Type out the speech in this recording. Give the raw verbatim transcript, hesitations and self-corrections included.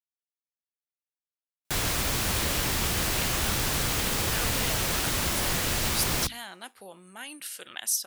Träna på mindfulness.